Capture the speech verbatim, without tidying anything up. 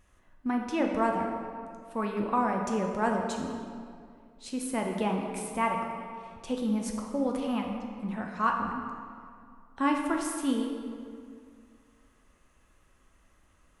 "My dear brother, for you are a dear brother to me," she said again ecstatically, taking his cold hand in her hot one. "I foresee